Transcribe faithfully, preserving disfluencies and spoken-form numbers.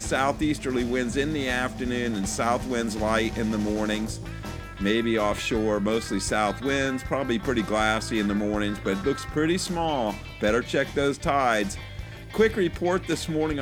Southeasterly winds in the afternoon and south winds light in the mornings. Maybe offshore, mostly south winds, probably pretty glassy in the mornings, but it looks pretty small. Better check those tides. Quick report this morning